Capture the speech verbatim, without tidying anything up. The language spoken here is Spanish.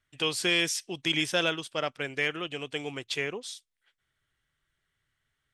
Entonces utiliza la luz para prenderlo. Yo no tengo mecheros.